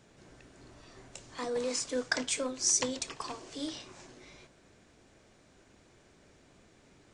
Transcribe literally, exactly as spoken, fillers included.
I will just do Control C to copy.